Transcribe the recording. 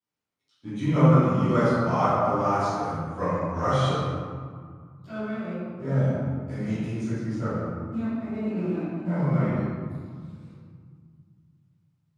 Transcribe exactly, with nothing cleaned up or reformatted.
Did you know that the U S bought Alaska from Russia? Yeah, in eighteen sixty-seven. Oh, nice.